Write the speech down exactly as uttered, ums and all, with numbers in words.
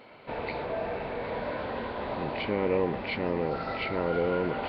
Machado, Machado, Machado,